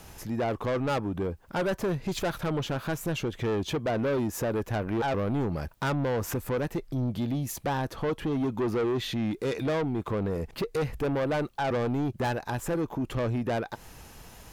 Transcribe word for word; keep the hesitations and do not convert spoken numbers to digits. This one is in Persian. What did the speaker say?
اصلی در کار نبوده. البته هیچ وقت هم مشخص نشد که چه بلایی سر تغییر ارانی اومد، اما سفارت انگلیس بعدها توی یه گزارشی اعلام میکنه که احتمالاً ارانی در اثر کوتاهی در